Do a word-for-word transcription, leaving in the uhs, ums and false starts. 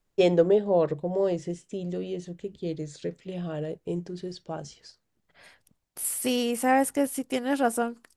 Entiendo mejor como ese estilo y eso que quieres reflejar a- en tus espacios. Sí, sabes que sí tienes razón.